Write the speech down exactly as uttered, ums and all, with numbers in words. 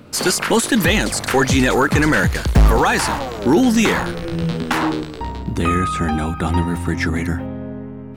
Most advanced four G network in America. Verizon, rule the air. There's her note on the refrigerator.